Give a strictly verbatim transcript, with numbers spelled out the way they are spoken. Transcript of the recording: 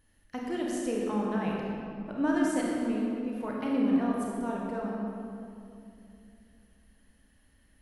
I could have stayed all night, but Mother sent for me before anyone else had thought of going.